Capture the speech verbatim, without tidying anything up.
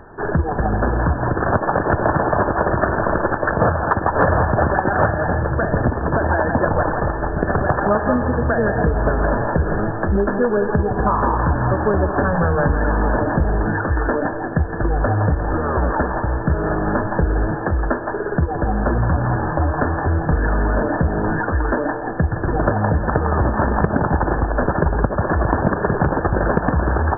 Welcome to the staircase program. Make your way to the top before the timer runs out.